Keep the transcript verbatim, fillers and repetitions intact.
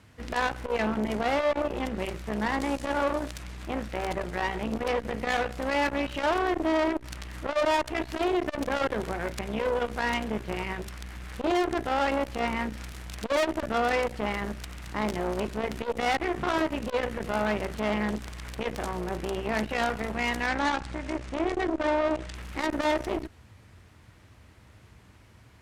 About the only way in which the money goes. Instead of running with the girls to every show and dance, roll up your sleeves and go to work and you will find a chance. Give the boy a chance, give the boy a chance. I know it would be better for to give the boy a chance. His home will be your shelter when our lobster is given away, and thus it's